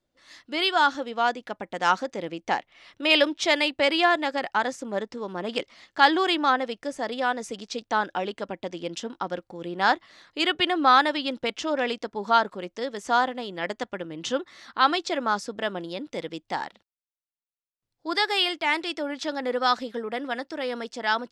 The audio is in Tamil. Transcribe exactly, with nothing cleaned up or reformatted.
விரிவாக விவாதிக்கப்பட்டதாக தெரிவித்தார். மேலும் சென்னை பெரியார் நகர் அரசு மருத்துவமனையில் கல்லூரி மாணவிக்கு சரியான சிகிச்சை தான் அளிக்கப்பட்டது என்றும் அவர் கூறினார். இருப்பினும் மாணவியின் பெற்றோர் அளித்த புகார் குறித்து விசாரணை நடத்தப்படும் என்றும் அமைச்சர் மா சுப்பிரமணியன் தெரிவித்தார். உதகையில் டான்டி தொழிற்சங்க நிர்வாகிகளுடன் வனத்துறை அமைச்சர் ராம